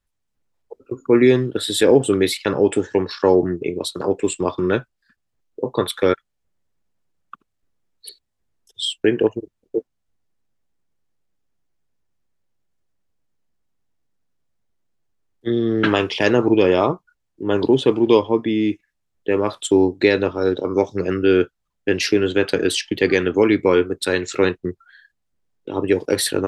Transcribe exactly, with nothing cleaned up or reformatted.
Auto polieren, das ist ja auch so mäßig an Autos rumschrauben, irgendwas an Autos machen, ne? Auch ganz geil. Das bringt auch. Mm, Mein kleiner Bruder, ja. Mein großer Bruder, Hobby, der macht so gerne halt am Wochenende, wenn schönes Wetter ist, spielt er gerne Volleyball mit seinen Freunden. Da habe ich auch extra nach